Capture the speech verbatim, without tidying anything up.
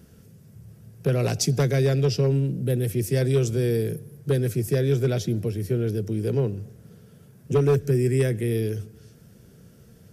Pero la chita callando son beneficiarios de, beneficiarios de las imposiciones de Puigdemont. Yo les pediría que,